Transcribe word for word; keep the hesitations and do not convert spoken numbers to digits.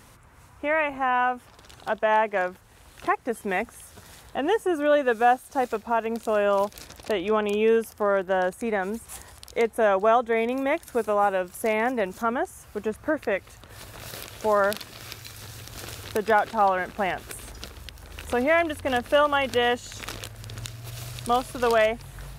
Here I have a bag of cactus mix, and this is really the best type of potting soil that you want to use for the sedums. It's a well-draining mix with a lot of sand and pumice, which is perfect for the drought-tolerant plants. So here I'm just going to fill my dish most of the way.